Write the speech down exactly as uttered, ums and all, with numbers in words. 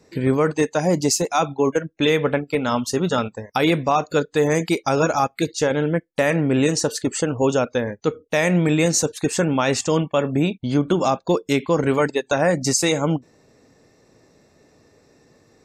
Reward देता है, जिसे आप गोल्डन प्ले बटन के नाम से भी जानते हैं। आइए बात करते हैं कि अगर आपके चैनल में टेन मिलियन सब्सक्रिप्शन हो जाते हैं तो टेन मिलियन सब्सक्रिप्शन माइलस्टोन पर भी यूट्यूब आपको एक और रिवॉर्ड देता है, जिसे हम